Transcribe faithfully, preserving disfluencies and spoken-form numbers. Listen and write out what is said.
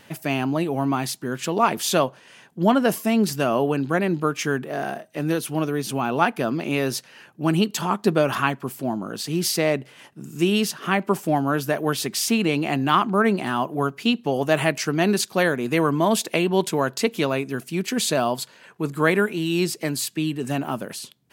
family or my spiritual life. So one of the things, though, when Brendon Burchard, uh, and that's one of the reasons why I like him, is when he talked about high performers, he said these high performers that were succeeding and not burning out were people that had tremendous clarity. They were most able to articulate their future selves with greater ease and speed than others.